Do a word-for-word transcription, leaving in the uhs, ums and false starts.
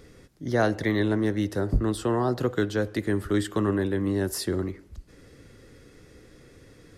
Gli altri nella mia vita non sono altro che oggetti che influiscono nelle mie azioni.